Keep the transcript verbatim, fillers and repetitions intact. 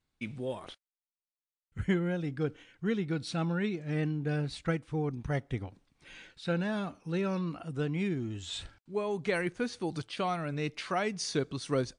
what? Really good, really good summary and uh, straightforward and practical. So now, Leon, the news. Well, Gary, first of all, to China and their trade surplus rose